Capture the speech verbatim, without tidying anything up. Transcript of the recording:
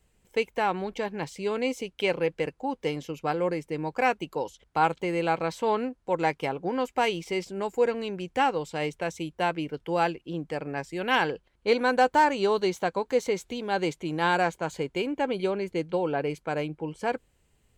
afecta a muchas naciones y que repercute en sus valores democráticos, parte de la razón por la que algunos países no fueron invitados a esta cita virtual internacional. El mandatario destacó que se estima destinar hasta setenta millones de dólares para impulsar